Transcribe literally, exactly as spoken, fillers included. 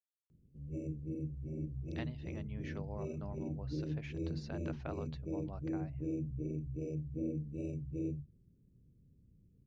Anything unusual or abnormal was sufficient to send a fellow to Molokai.